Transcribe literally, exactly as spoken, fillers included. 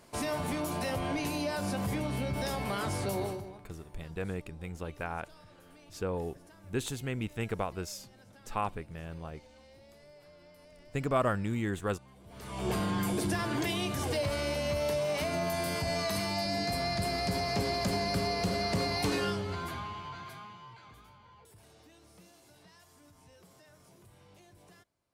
because of the pandemic and things like that. So this just made me think about this topic, man. Like, think about our New Year's resolution.